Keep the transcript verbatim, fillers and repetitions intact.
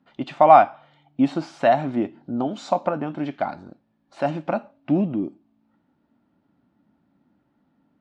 E te falar, isso serve não só para dentro de casa, serve para tudo.